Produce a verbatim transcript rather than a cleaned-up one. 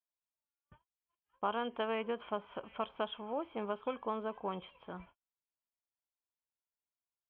по рен тв идет форсаж восемь, во сколько он закончится?